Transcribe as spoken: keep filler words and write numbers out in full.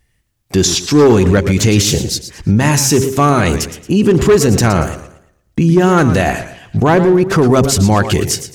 Destroyed reputations, massive fines, even prison time. Beyond that, bribery corrupts markets,